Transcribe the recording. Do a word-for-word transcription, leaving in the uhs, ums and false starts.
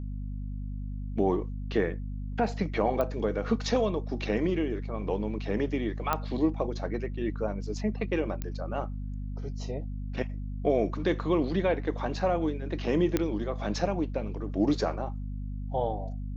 뭐 이렇게 플라스틱 병 같은 거에다 흙 채워놓고 개미를 이렇게 막 넣어놓으면 개미들이 이렇게 막 굴을 파고 자기들끼리 그 안에서 생태계를 만들잖아. 그렇지. 개, 어, 근데 그걸 우리가 이렇게 관찰하고 있는데 개미들은 우리가 관찰하고 있다는 걸 모르잖아. 어.